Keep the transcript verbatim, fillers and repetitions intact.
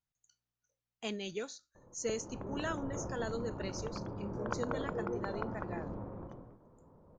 En ellos, se estipula un escalado de precios en función de la cantidad encargada.